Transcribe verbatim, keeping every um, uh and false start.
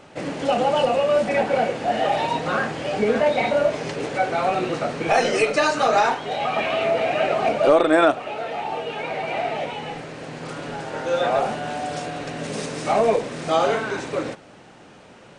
ఎవరు నేనా తీసుకోండి.